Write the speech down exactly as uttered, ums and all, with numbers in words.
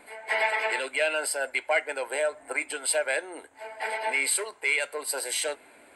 Ginugyanan sa Department of Health Region seven ni sulti atol sa sesyon